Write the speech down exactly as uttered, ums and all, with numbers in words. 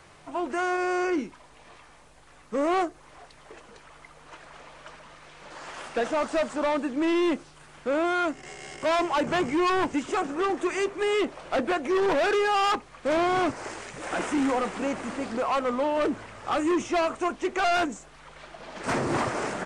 Voltei! Hã? The sharks have surrounded me! Huh? Come, I beg you! The sharks belong to eat me! I beg you, hurry up! Huh? I see you are afraid to take me on alone! Are you sharks or chickens?